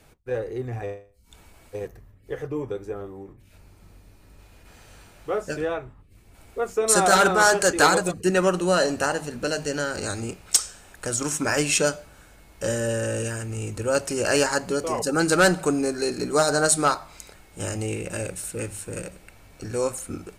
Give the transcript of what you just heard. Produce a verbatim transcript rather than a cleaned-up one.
ايه نهاياتك؟ ايه حدودك زي ما بيقولوا؟ بس يعني، بس بس انت انا عارف انا بقى، انت نفسي انت عارف والله. الدنيا برضو بقى، انت عارف البلد هنا يعني كظروف معيشة. آه يعني دلوقتي اي حد دلوقتي، صعب. زمان زمان كنا ال- ال- الواحد انا اسمع يعني، آه في في اللي هو في